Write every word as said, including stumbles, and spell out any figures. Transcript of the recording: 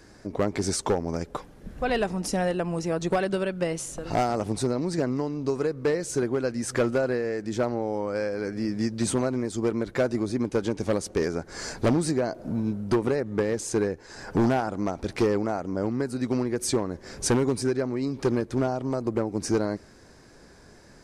Comunque anche se scomoda, ecco. Qual è la funzione della musica oggi? Quale dovrebbe essere? Ah, la funzione della musica non dovrebbe essere quella di scaldare, diciamo, eh, di, di, di suonare nei supermercati così mentre la gente fa la spesa. La musica dovrebbe essere un'arma, perché è un'arma, è un mezzo di comunicazione. Se noi consideriamo internet un'arma, dobbiamo considerare